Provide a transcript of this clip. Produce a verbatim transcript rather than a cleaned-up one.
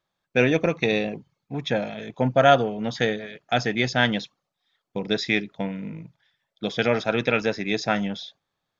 Pero yo creo que, mucha, comparado, no sé, hace diez años, por decir, con los errores arbitrales de hace diez años,